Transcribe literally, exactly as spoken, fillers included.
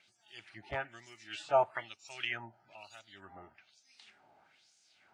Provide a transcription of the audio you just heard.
If you can't remove yourself from the podium, I'll have you removed.